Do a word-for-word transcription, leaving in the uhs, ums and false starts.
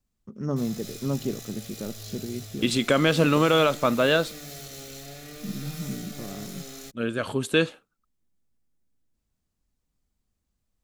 No me interesa, no quiero calificar tu servicio. ¿Y si cambias el número de las pantallas? ¿Desde ajustes?